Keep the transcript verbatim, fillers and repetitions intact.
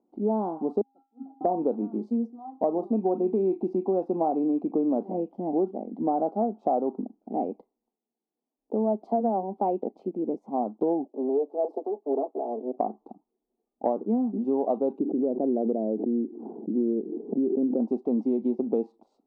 Yeah. वो सिर्फ down कर रही थी और उसमें बोल रही थी किसी को ऐसे मारी नहीं कि कोई मर जाए। right, right, वो right. मारा था शाहरुख ने। Right right. तो अच्छा था, वो फाइट अच्छी थी वैसे। हाँ, तो मेरे ख्याल से तो पूरा प्लान ही पार्ट था। और yeah. जो अगर किसी को ऐसा लग रहा है कि ये ये इनकंसिस्टेंसी है कि इसे बेस्ट